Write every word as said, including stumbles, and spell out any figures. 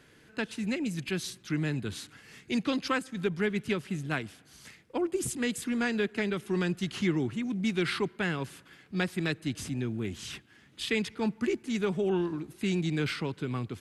That his name is just tremendous, in contrast with the brevity of his life. All this makes Riemann a kind of romantic hero. He would be the Chopin of mathematics in a way. Change completely the whole thing in a short amount of